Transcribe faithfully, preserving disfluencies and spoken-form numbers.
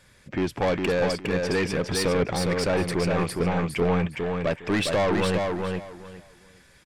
Peers Podcast. In today's episode, I'm excited to announce that I'm joined by three-star running